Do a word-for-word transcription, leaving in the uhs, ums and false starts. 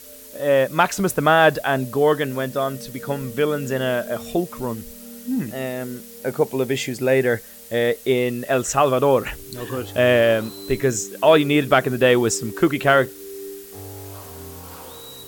uh, Maximus the Mad and Gorgon went on to become villains in a, a Hulk run. Hmm. Um, a couple of issues later uh, in El Salvador. No good. Um, because all you needed back in the day was some kooky character.